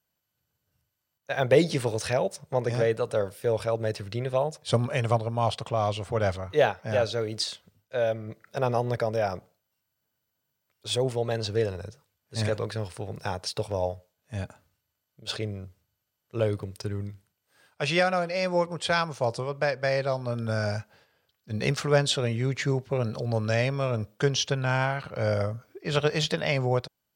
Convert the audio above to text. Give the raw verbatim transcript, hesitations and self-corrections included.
Een beetje voor het geld, want ik ja. weet dat er veel geld mee te verdienen valt. Zo'n een of andere masterclass of whatever. Ja, ja. ja zoiets. Um, en aan de andere kant, ja, zoveel mensen willen het. Dus ja. ik heb ook zo'n gevoel van, ja, het is toch wel ja. misschien leuk om te doen. Als je jou nou in één woord moet samenvatten, wat ben, ben je dan een, uh, een influencer, een YouTuber, een ondernemer, een kunstenaar? Uh, is, er, is het in één woord?